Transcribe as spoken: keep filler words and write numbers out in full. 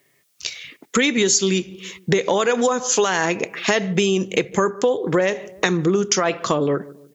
Previously, the Ottawa flag had been a purple, red, and blue tricolor.